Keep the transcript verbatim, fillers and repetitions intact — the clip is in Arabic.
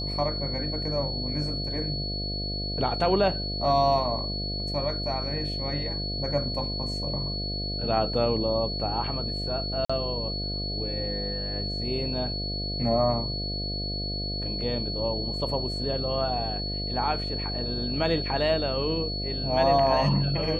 حركة غريبة كده ونزل ترند. العتاولة. اه اتفرجت عليه شوية، ده كان تحفة الصراحة. العتاولة بتاع احمد السقا و... وزينة. اه كان جامد. اه ومصطفى ابو السريع اللي هو العفش الح... المال الحلال اهو، المال الحلال اهو.